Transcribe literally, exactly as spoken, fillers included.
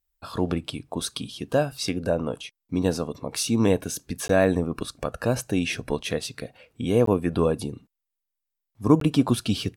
рубрики «Куски хита. Всегда ночь». Меня зовут Максим, и это специальный выпуск подкаста «Еще полчасика». Я его веду один. В рубрике «Куски хита»